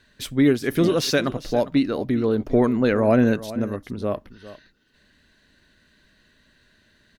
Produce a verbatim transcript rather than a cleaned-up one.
It's weird. It feels yeah, like they're setting up a plot beat that'll be really important later on, and it never comes up.